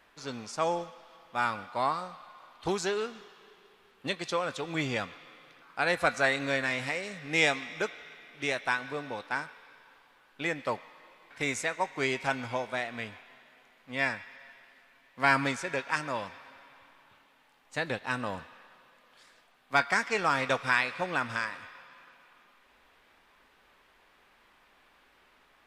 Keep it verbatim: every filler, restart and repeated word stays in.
rừng sâu và có thú dữ, những cái chỗ là chỗ nguy hiểm. Ở đây Phật dạy người này hãy niệm Đức Địa Tạng Vương Bồ Tát liên tục thì sẽ có quỷ thần hộ vệ mình nha, và mình sẽ được an ổn, sẽ được an ổn. Và các cái loài độc hại không làm hại.